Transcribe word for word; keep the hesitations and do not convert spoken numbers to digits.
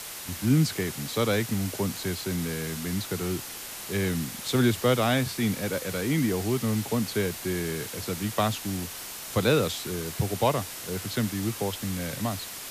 i videnskaben, så er der ikke nogen grund til at sende øh, mennesker derud. Øh, så vil jeg spørge dig, Sten, er der, er der egentlig overhovedet nogen grund til, at, øh, altså, at vi ikke bare skulle forlade os øh, på robotter, øh, for eksempel i udforskningen af Mars?